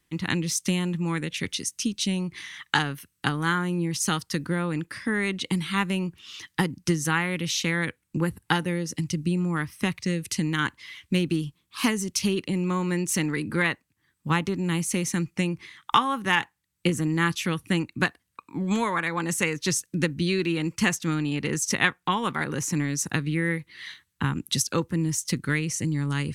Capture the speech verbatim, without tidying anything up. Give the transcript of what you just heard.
and to understand more the church's teaching of allowing yourself to grow in courage and having a desire to share it with others and to be more effective, to not maybe hesitate in moments and regret, why didn't I say something? All of that is a natural thing. But more what I want to say is just the beauty and testimony it is to all of our listeners of your um, just openness to grace in your life.